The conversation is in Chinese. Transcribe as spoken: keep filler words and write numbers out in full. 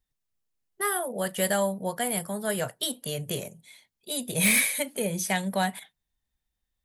那我觉得我跟你的工作有一点点、一点点相关。